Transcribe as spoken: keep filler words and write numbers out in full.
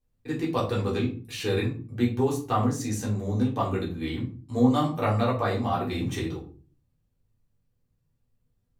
രണ്ടായിരത്തി പത്തൊമ്പതിൽ Sherin big boss Tamil season മൂന്നിൽ പങ്കെടുക്കുകയും മൂന്നാം റണ്ണറപ്പായി മാറുകയും ചെയ്തു.